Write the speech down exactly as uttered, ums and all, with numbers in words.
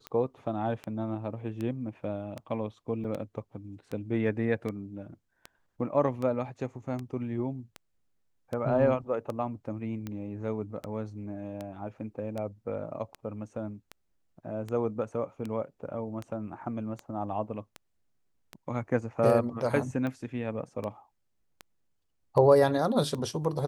تاسكات، فانا عارف ان انا هروح الجيم، فخلاص كل بقى الطاقة السلبية ديت وال... والقرف بقى الواحد شافه فاهم طول اليوم، فيبقى مم. يقعد بقى يطلعه من التمرين، يزود بقى وزن، آه، عارف انت، يلعب آه، اكتر مثلا، آه، زود بقى سواء في الوقت او مثلا احمل مثلا على عضلة، وهكذا، جامد ده. فبحس نفسي فيها بقى صراحة. هو يعني انا ش- بشوف برضه